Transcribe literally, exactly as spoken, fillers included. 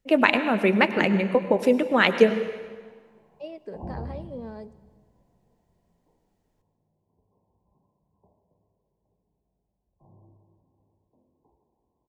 Cái bản mà remake lại những của bộ phim nước ngoài chưa? Ấy, tưởng ta thấy uh...